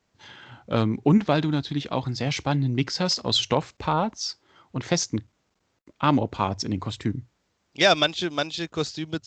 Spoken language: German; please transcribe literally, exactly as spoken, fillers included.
Ähm, und weil du natürlich auch einen sehr spannenden Mix hast aus Stoffparts und festen Armor-Parts in den Kostümen. Ja, manche, manche Kostüme